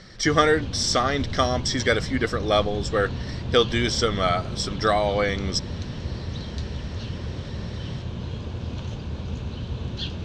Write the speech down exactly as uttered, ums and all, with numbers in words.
two hundred signed comps. He's got a few different levels where he'll do some uh, some drawings.